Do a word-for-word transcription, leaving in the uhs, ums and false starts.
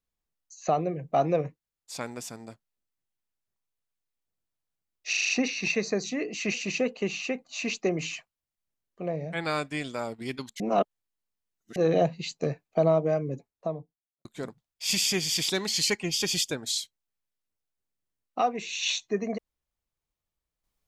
Sende mi? Bende mi? Sende sende. Şiş şişe sesi şiş şişe keşişek şiş demiş. Bu ne ya? Fena değildi abi. Yedi buçuk Bunlar e, işte fena beğenmedim. Tamam. bakıyorum. Şiş şiş şişlemiş şişe şişe şiş demiş. Abi şiş dedin